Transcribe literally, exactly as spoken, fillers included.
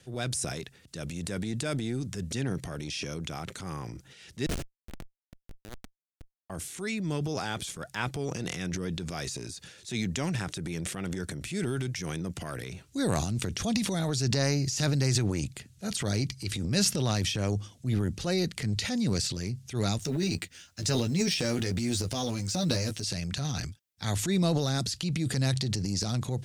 website, w w w dot the dinner party show dot com. This are free mobile apps for Apple and Android devices, so you don't have to be in front of your computer to join the party. We're on for twenty-four hours a day, seven days a week. That's right, if you miss the live show, we replay it continuously throughout the week until a new show debuts the following Sunday at the same time. Our free mobile apps keep you connected to these Encore